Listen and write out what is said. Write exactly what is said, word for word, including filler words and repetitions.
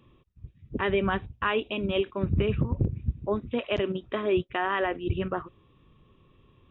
Además hay en el concejo once ermitas dedicadas a la Virgen bajo su nombre.